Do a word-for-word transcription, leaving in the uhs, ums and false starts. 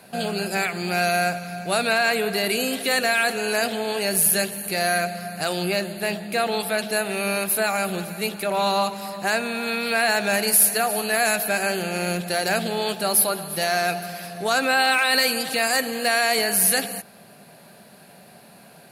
الأعمى وما يدريك لعله يزكى أو يذكر فتنفعه الذكرى أما من استغنى فأنت له تصدى وما عليك ألا يزكى